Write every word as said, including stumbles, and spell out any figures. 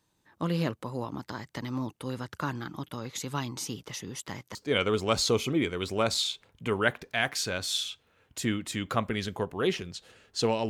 Oli helppo huomata, että ne muuttuivat kannanotoiksi vain siitä syystä, että you know, there was less social media, there was less direct access to to companies and corporations. So a